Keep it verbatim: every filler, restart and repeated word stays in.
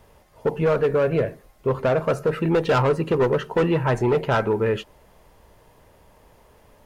خب یادگاریه. دختره خواسته فیلم جهازی که باباش کلی هزینه کرده و بهش